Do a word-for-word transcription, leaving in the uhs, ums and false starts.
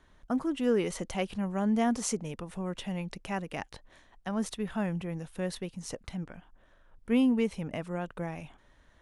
Uncle Julius had taken a run down to Sydney before returning to Kattegat, and was to be home during the first week in September, bringing with him Everard Grey.